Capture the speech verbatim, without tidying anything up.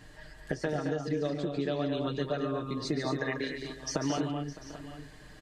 అందశ్రీ కావచ్చు, కీరవాణి ఈ మధ్య కాలంలో పిలిచి రేవంత్ రెడ్డి సన్మానం